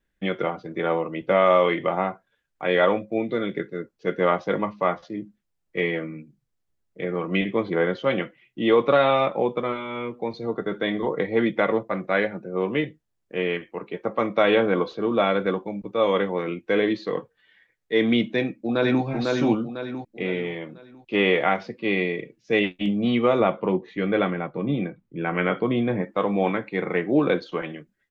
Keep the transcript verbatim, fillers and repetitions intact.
te vas a sentir adormitado y vas a, a llegar a un punto en el que te- se te va a hacer más fácil eh, eh, dormir y conciliar el sueño. Y otra, otra consejo que te tengo es evitar las pantallas antes de dormir, eh, porque estas pantallas de los celulares, de los computadores o del televisor emiten una luz una luz, azul una luz, una luz, eh, una luz. que hace que se inhiba la producción de la melatonina. Y la melatonina es esta hormona que regula el sueño.